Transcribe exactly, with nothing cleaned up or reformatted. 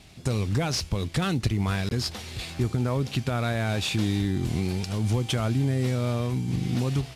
gospel, country mai ales, eu când aud chitara aia și vocea Alinei, mă duc